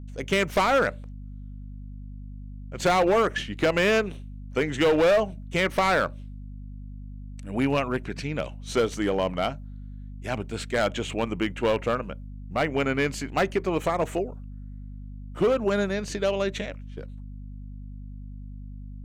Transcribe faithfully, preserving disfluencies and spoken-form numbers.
They can't fire him. That's how it works. You come in, things go well, can't fire him. And we want Rick Pitino, says the alumni. Yeah, but this guy just won the Big twelve tournament. Might win an N C double A, might get to the Final Four. Could win an N C double A championship.